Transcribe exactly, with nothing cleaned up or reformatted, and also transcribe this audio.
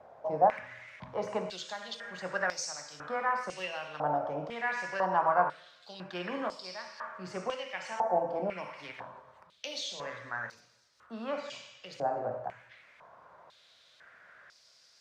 ciudad es que en tus calles pues, se puede besar a quien quiera, se puede dar la mano a quien quiera, se puede enamorar con quien uno quiera y se puede casar con quien uno quiera. Eso es Madrid. Y eso es la libertad.